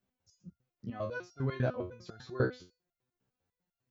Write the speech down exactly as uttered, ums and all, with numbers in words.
You know, that's the way that open source works.